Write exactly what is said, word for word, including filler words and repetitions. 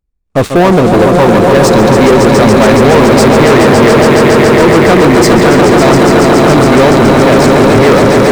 A formidable opponent destined to be overcome by morally superior. Overcoming this internal conflict becomes the ultimate test for the hero.